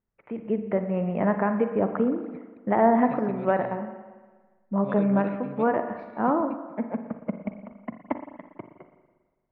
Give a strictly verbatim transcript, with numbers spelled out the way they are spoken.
كتير جدا يعني، انا كان عندي في يقين لا انا هاكل الورقة. ما هو كان الورق ملفوف ملفوف بورق. ورقة اه.